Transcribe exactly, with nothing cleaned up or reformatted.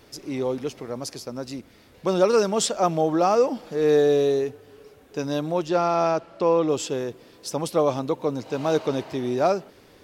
Y hoy los programas que están allí. Bueno, ya lo tenemos amoblado, eh, tenemos ya todos los, eh, estamos trabajando con el tema de conectividad.